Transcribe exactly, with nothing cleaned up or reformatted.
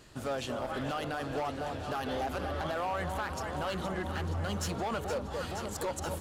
version of the nine ninety-one nine eleven, and there are in fact nine hundred ninety-one of them. It's got a